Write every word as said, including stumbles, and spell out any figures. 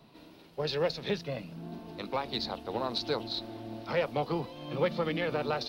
Where's the rest of his gang? In Blackie's hut, the one on stilts. Hurry up, Moku, and wait for me near that last